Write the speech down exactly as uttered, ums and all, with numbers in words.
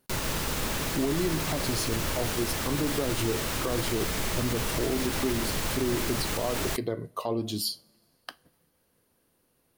William Paterson offers undergraduate, graduate and doctoral degrees through its five academic colleges.